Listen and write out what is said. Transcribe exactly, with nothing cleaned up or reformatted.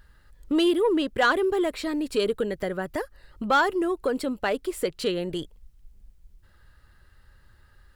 మీరు మీ ప్రారంభ లక్ష్యాన్ని చేరుకున్న తర్వాత, బార్ను కొంచెం పైకి సెట్ చేయండి.